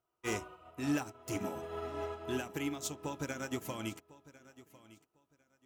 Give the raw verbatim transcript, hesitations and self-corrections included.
E L'attimo, la prima soap opera radiofonica